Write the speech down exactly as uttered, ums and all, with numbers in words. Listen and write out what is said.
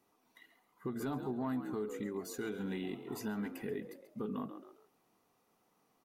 For example, wine poetry was certainly Islamicate, but not